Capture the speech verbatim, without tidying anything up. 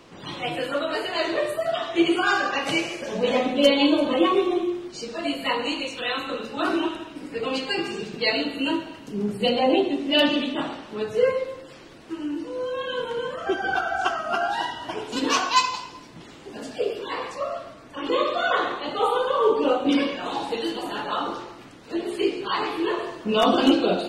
Ti ricordo, perché vogliamo dire nei nomi, vogliamo? Je sais pas, des années d'expérience comme toi, moi. C'est combien de temps que tu vulgarises, non? Une dizaine d'années depuis l'âge de huit ans. Vois-tu? As-tu des frères, toi? Regarde-moi! Elle pense encore au gars. Non, c'est juste pour sa tante. As-tu des frères, non? Non, j'en ai pas.